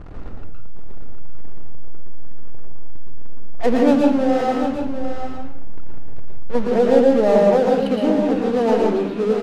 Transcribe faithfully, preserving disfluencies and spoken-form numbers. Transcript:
Evet ya. Evet ya.